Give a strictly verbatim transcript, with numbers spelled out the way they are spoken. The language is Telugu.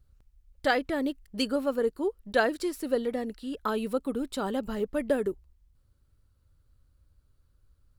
టైటానిక్ దిగువ వరకు డైవ్ చేసి వెళ్ళడానికి ఆ యువకుడు చాలా భయపడ్డాడు.